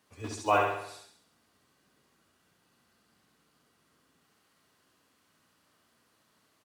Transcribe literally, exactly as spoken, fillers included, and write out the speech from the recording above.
of his life.